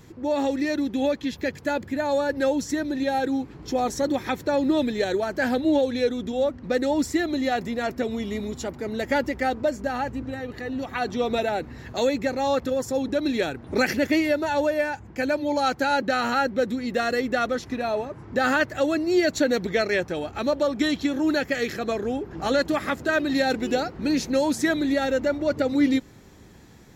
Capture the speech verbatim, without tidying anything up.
بۆ هەولێر و دهۆکیش کە کتاب کراوە نەوە و سێ ملیار و چوارسەد و هەفتا و نۆ ملیار واتە هەموو هەولێر و دهۆک بە نەوە و سێ ملیار دینار تەمویل لیمو چەپ بکەم لە کاتێکا بەس داهاتی برای خەلیل و حاجی ئۆمەران ئەوەی گەڕاوەتەوە سەد و دە ملیار ڕەخنەکەی ئێمە ئەوەیە کە لەم وڵاتە داهات بە دوو ئیدارەی دابەش کراوە داهات ئەوە نییە چەنە بگەڕێتەوە ئەمە بەڵگەیەکی ڕوونەکە ئەی خەبەر ڕوو ئەڵێ تۆ هەفتا ملیار بدە منیش نەوە و سێ ملیارە دەم بۆ تەمویلی